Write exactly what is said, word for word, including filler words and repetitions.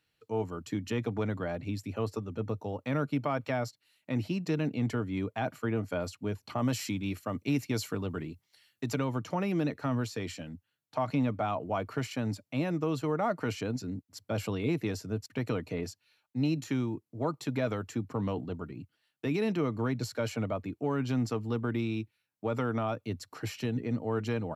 over to Jacob Winograd. He's the host of the Biblical Anarchy podcast, and he did an interview at Freedom Fest with Thomas Sheedy from Atheists for Liberty. It's an over twenty-minute conversation talking about why Christians and those who are not Christians, and especially atheists in this particular case, need to work together to promote liberty. They get into a great discussion about the origins of liberty, whether or not it's Christian in origin or